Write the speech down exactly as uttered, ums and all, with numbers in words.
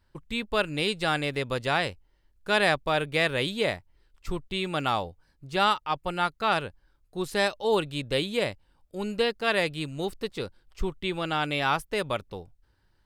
छुट्टी पर नेईं जाने दे बजाए घरै पर गै रेहियै छुट्टी मनाओ जां अपना घर कुसै होर गी देइयै उं'दे घरै गी मुफ्त च छुट्टी मनाने आस्तै बरतो।